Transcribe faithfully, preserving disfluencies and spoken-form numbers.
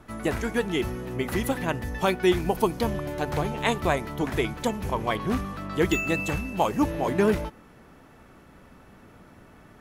dành cho doanh nghiệp, miễn phí phát hành, hoàn tiền một phần trăm, thanh toán an toàn, thuận tiện trong và ngoài nước, giao dịch nhanh chóng mọi lúc mọi nơi.